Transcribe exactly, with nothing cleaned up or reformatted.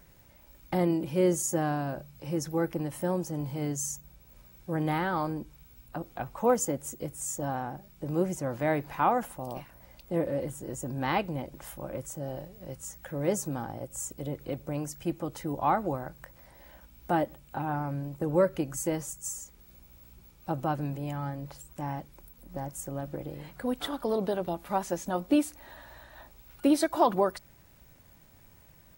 And his, uh, his work in the films and his renown, of, of course, it's, it's, uh, the movies are very powerful. Yeah. There is, is a magnet for it's a it's charisma. It's it it brings people to our work, but um, the work exists above and beyond that that celebrity. Can we talk a little bit about process now? These these are called works.